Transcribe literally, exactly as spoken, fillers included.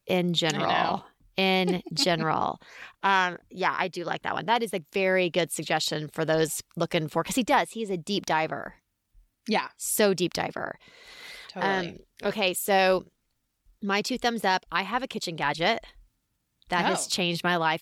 in general. In general. um, yeah, I do like that one. That is a very good suggestion for those looking for, because he does. He's a deep diver. Yeah. So deep diver. Totally. Um, okay, so my two thumbs up. I have a kitchen gadget that oh. has changed my life